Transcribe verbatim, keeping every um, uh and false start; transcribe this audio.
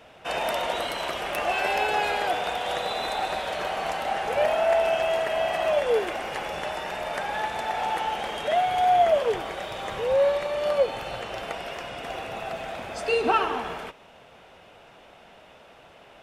Steve Howe.